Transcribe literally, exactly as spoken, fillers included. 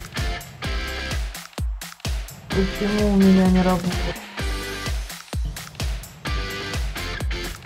Почему у меня не работает?